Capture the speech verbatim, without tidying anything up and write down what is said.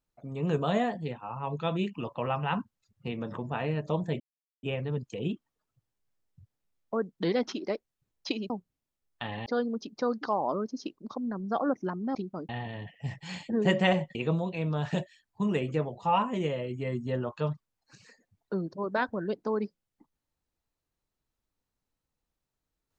những người mới á, thì họ không có biết luật cầu lông lắm, thì mình cũng phải tốn thời gian để mình chỉ. Ôi đấy là chị đấy. Chị thì không À, chơi, nhưng mà chị chơi cỏ thôi chứ chị cũng không nắm rõ luật lắm đâu, thì phải. à Ừ. thế thế chị có muốn em ờ, huấn luyện cho một khóa về về về luật không? Ừ thôi bác huấn luyện tôi đi.